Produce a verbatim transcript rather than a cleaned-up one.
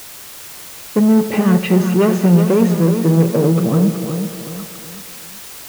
The new patch is less invasive than the old one.